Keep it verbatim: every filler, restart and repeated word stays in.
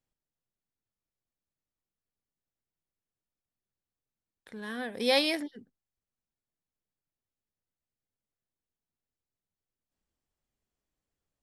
Claro, y ahí es,